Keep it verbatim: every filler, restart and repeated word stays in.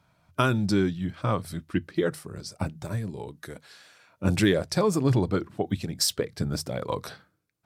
And uh, you have prepared for us a dialogue. Andrea, tell us a little about what we can expect in this dialogue.